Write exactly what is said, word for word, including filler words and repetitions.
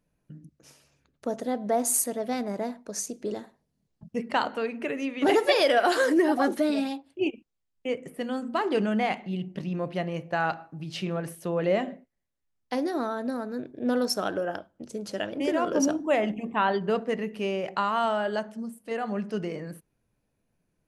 Potrebbe essere Venere? Possibile? Peccato, Ma incredibile. davvero? No, vabbè. Sì, e se non sbaglio non è il primo pianeta vicino al Sole, Eh no, no, non, non lo so allora, sinceramente non però lo so. comunque è il più caldo perché ha l'atmosfera molto densa.